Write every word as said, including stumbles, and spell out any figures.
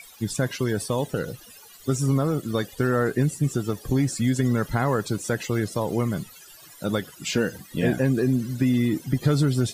you sexually assault her. This is another, like, there are instances of police using their power to sexually assault women. Uh, like, sure, yeah. And, and, and the, because there's this